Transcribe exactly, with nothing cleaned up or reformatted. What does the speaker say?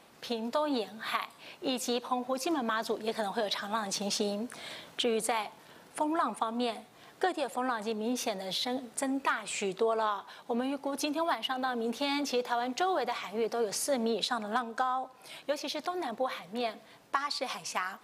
屏东沿海以及澎湖、金门、马祖也可能会有长浪的情形。至于在风浪方面，各地的风浪已经明显的升增大许多了。我们预估今天晚上到明天，其实台湾周围的海域都有四米以上的浪高，尤其是东南部海面、巴士海峡